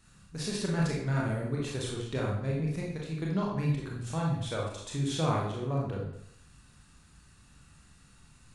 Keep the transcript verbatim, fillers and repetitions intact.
The systematic manner in which this was done made me think that he could not mean to confine himself to two sides of London.